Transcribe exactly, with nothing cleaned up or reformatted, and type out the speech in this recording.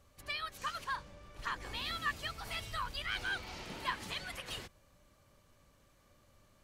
普天をつかむか。革命を巻き起こせドギラゴン。逆転無敵。